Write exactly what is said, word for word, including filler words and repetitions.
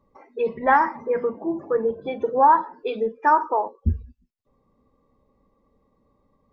est plat et recouvre les pieds droits et le tympan.